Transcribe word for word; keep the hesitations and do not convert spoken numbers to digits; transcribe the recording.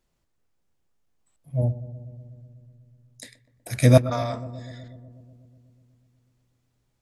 اه. انت كده.